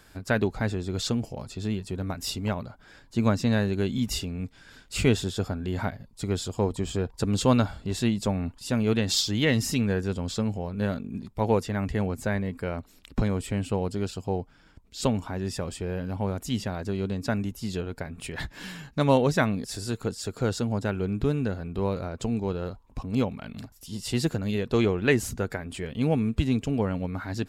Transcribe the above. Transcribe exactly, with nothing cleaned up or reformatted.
再度开始这个生活，其实也觉得蛮奇妙的。尽管现在这个疫情确实是很厉害，这个时候就是怎么说呢，也是一种像有点实验性的这种生活。那样包括前两天我在那个朋友圈说我这个时候送孩子小学，然后要记下来，就有点战地记者的感觉。那么我想此时此刻生活在伦敦的很多呃中国的朋友们，其实可能也都有类似的感觉，因为我们毕竟中国人，我们还是